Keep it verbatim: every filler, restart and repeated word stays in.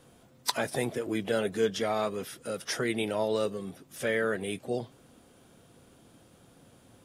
I think that we've done a good job of, of treating all of them fair and equal.